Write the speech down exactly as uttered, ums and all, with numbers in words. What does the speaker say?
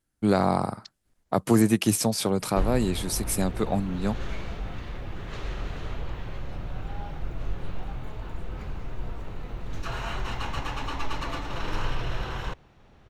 à, à poser des questions sur le travail et je sais que c'est un peu ennuyant.